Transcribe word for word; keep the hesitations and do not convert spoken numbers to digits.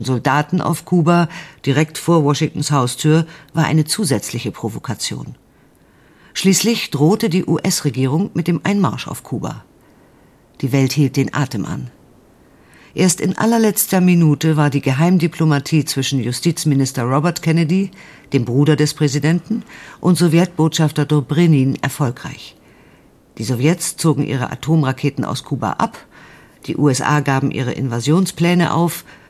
Soldaten auf Kuba, direkt vor Washingtons Haustür, war eine zusätzliche Provokation. Schließlich drohte die U S-Regierung mit dem Einmarsch auf Kuba. Die Welt hielt den Atem an. Erst in allerletzter Minute war die Geheimdiplomatie zwischen Justizminister Robert Kennedy, dem Bruder des Präsidenten, und Sowjetbotschafter Dobrynin erfolgreich. Die Sowjets zogen ihre Atomraketen aus Kuba ab, die U S A gaben ihre Invasionspläne auf,